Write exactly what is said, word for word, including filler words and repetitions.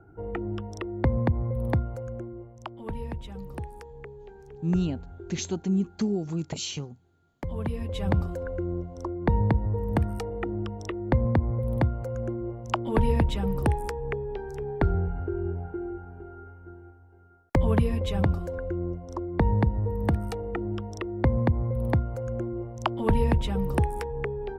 Нет, ты что-то не то вытащил. Audio Jungle. Audio Jungle. Audio Jungle. Audio Jungle.